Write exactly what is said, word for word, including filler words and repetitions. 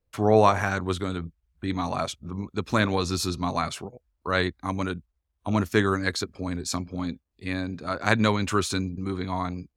role I had was going to be my last, the, the plan was this is my last role, right? I'm going to, I'm going to figure an exit point at some point. And I, I had no interest in moving on